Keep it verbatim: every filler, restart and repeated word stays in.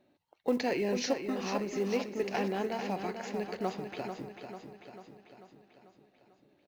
Unter ihren Schuppen haben sie nicht miteinander verwachsene Knochenplatten.